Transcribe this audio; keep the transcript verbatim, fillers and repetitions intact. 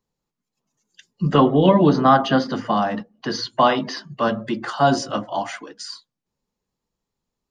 The war was not justified despite but because of Auschwitz.